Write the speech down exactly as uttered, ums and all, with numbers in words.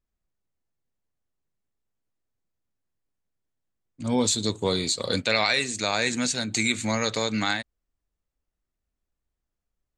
هو صوته كويس. اه انت لو عايز لو عايز مثلا تيجي في مرة تقعد معايا.